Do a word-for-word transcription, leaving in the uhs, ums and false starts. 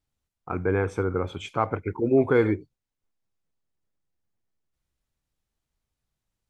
al benessere della società, perché comunque